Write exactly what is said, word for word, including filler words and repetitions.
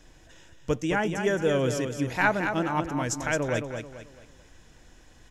But the, but idea, the idea, though, is if you have an unoptimized title like, like